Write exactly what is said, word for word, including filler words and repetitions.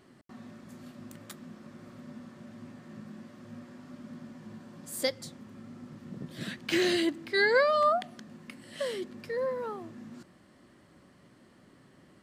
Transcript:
Sit. Good girl. Good girl.